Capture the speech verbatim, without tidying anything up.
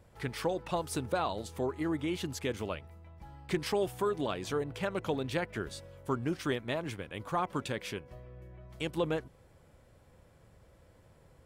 control pumps and valves for irrigation scheduling, control fertilizer and chemical injectors for nutrient management and crop protection, implement